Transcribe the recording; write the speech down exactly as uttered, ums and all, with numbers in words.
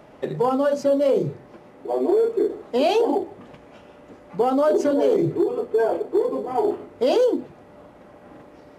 Boa noite, seu Ney. Boa noite. Hein? Bom. Boa noite, tudo seu bem, Ney. Tudo certo, tudo bom. Hein?